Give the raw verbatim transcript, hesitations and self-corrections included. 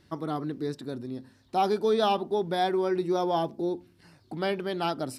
यहाँ पर आपने पेस्ट कर देनी है ताकि कोई आपको बैड वर्ड जो है वो आपको कमेंट में ना कर सके।